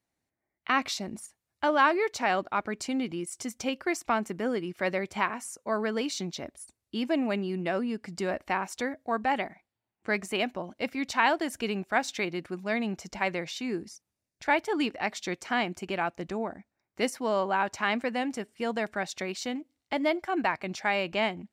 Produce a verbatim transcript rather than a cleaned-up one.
Actions. Allow your child opportunities to take responsibility for their tasks or relationships, even when you know you could do it faster or better. For example, if your child is getting frustrated with learning to tie their shoes, try to leave extra time to get out the door. This will allow time for them to feel their frustration and then come back and try again.